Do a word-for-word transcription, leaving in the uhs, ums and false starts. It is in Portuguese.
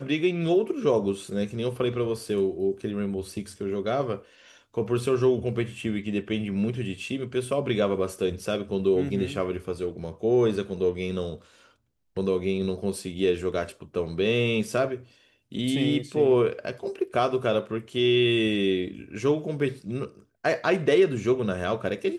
briga em outros jogos, né? Que nem eu falei pra você, o, o- aquele Rainbow Six que eu jogava, como por ser um jogo competitivo e que depende muito de time, o pessoal brigava bastante, sabe? Quando alguém Uhum. deixava de fazer alguma coisa, quando alguém não, quando alguém não conseguia jogar, tipo, tão bem, sabe? Sim, E, sim. pô, é complicado, cara, porque jogo competitivo. A, a ideia do jogo, na real, cara, é que a